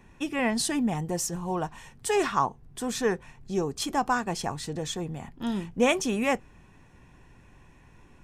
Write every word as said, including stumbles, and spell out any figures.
一个人睡眠的时候了，最好就是有七到八个小时的睡眠。嗯，年纪越